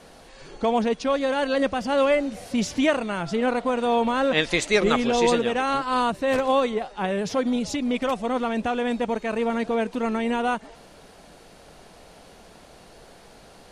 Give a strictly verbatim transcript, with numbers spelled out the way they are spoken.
Como se echó a llorar el año pasado en Cistierna, si no recuerdo mal. En Cistierna, y pues, lo sí, volverá señor. a hacer hoy. Soy mi, sin micrófonos, lamentablemente, porque arriba no hay cobertura, no hay nada.